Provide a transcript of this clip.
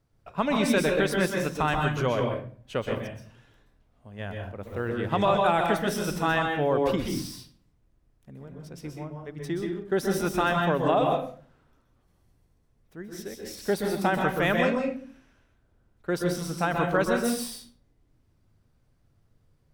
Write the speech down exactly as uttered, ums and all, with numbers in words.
How many of you said that Christmas is a time for joy? Show of hands. Oh, yeah, but a third of you. How about uh, Christmas is a time for peace? Anyone? I see one, maybe two. Christmas is a time for love. Three, six. Christmas is a time for family. Christmas is a time for presents.